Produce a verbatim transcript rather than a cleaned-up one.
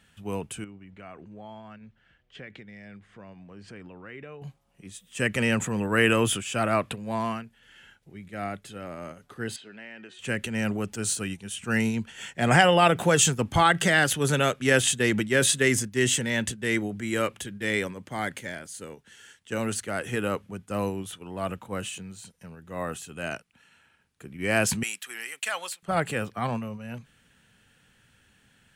as well too. We've got Juan checking in from, what did you say, Laredo? He's checking in from Laredo, so shout out to Juan. We got uh, Chris Hernandez checking in with us so you can stream. And I had a lot of questions. The podcast wasn't up yesterday, but yesterday's edition and today will be up today on the podcast. So Jonas got hit up with those with a lot of questions in regards to that. Could you ask me, Twitter, yo, Cal, what's the podcast? I don't know, man.